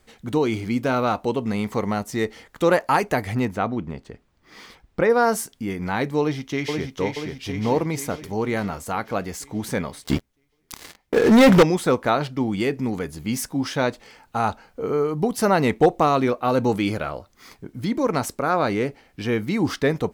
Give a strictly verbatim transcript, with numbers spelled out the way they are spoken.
Kto ich vydáva a podobné informácie, ktoré aj tak hneď zabudnete. Pre vás je najdôležitejšie to, že normy sa tvoria na základe skúsenosti. Niekto musel každú jednu vec vyskúšať a e, buď sa na nej popálil, alebo vyhral. Výborná správa je, že vy už tento